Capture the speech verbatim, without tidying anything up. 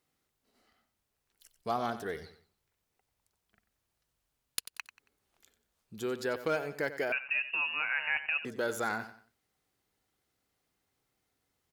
One three. Dzodzeƒe ŋkeke si be zã.